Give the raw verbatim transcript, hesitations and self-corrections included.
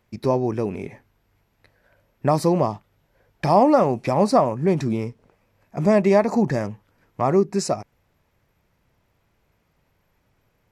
ဒီသွားဖို့လုပ်နေတယ်နောက်ဆုံးမှာဒေါင်းလန်ကိုပြောင်းဆောင်လွှင့်ထူရင်းအမှန်တရားတစ်ခုထံငါတို့သစ္စာ